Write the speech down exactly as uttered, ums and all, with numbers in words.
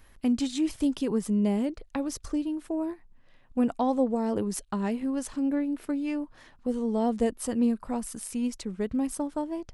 And did you think it was Ned I was pleading for, when all the while it was I who was hungering for you with a love that sent me across the seas to rid myself of it?